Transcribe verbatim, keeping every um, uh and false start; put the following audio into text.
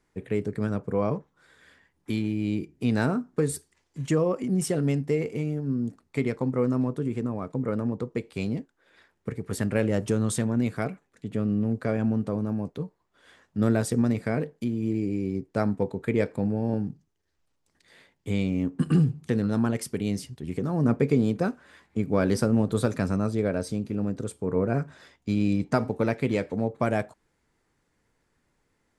de crédito que me han aprobado. Y, y nada, pues yo inicialmente em, quería comprar una moto. Yo dije, no, voy a comprar una moto pequeña, porque pues en realidad yo no sé manejar, porque yo nunca había montado una moto, no la sé manejar y tampoco quería como eh, tener una mala experiencia. Entonces dije, no, una pequeñita, igual esas motos alcanzan a llegar a cien kilómetros por hora y tampoco la quería como para